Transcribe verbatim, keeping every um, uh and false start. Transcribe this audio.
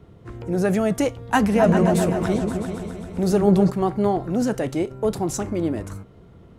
Et nous avions été agréablement surpris. Nous allons donc maintenant nous attaquer au trente-cinq millimètres.